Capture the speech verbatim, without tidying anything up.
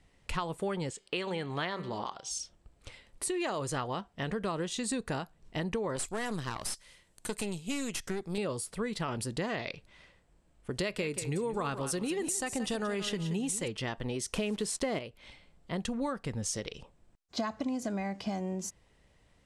California's alien land laws. Tsuya Ozawa and her daughter Shizuka and Doris ran the house, cooking huge group meals three times a day. For decades, decades new, new arrivals, arrivals and even second-generation Nisei Japanese came to stay and to work in the city. Japanese Americans